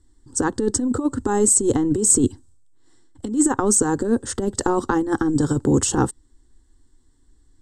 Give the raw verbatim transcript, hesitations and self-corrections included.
sagte Tim Cook bei C N B C. In dieser Aussage steckt auch eine andere Botschaft.